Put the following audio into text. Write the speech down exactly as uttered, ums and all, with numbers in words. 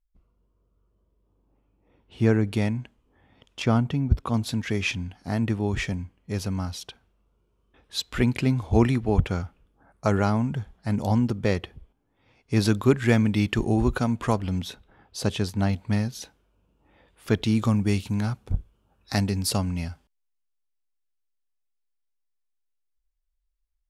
Here again, chanting with concentration and devotion is a must. Sprinkling holy water around and on the bed is a good remedy to overcome problems such as nightmares, fatigue on waking up, and insomnia.